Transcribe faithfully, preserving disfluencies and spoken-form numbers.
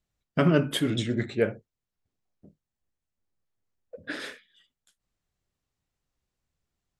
Hemen türcülük ya.